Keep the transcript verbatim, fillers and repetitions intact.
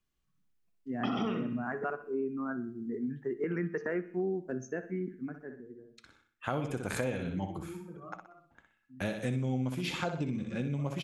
يعني ما عايز اعرف ايه النوع اللي انت ايه اللي انت شايفه فلسفي في مشهد زي ده. حاول تتخيل الموقف، آه انه مفيش حد من انه مفيش